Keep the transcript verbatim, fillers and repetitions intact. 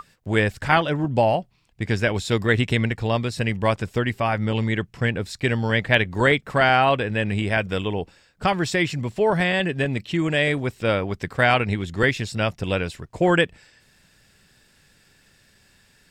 with Kyle Edward Ball, because that was so great. He came into Columbus and he brought the thirty-five millimeter print of Skinamarink, had a great crowd, and then he had the little conversation beforehand and then the Q and A with the, with the crowd, and he was gracious enough to let us record it.